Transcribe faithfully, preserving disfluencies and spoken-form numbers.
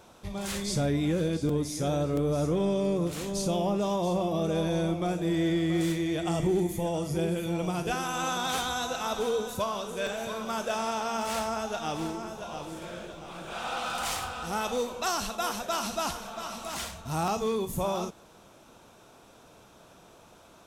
سید و سرور و سالار منی ابو فاضل مدد ابو فاضل مدد ابو ابو به به به به ابو فاضل